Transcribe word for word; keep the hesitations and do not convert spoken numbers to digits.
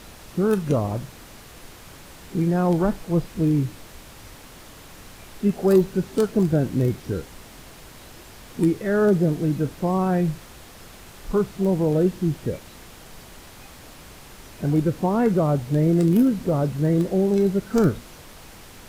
serve God, we now recklessly seek ways to circumvent nature. We arrogantly defy personal relationships. And we defy God's name and use God's name only as a curse.